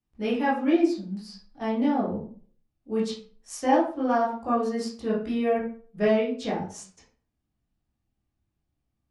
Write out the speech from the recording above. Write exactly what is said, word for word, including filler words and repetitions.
They have reasons, I know, which self-love causes to appear very just.